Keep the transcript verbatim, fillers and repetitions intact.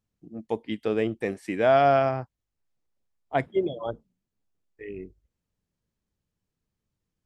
un poquito de intensidad. Aquí no. Sí.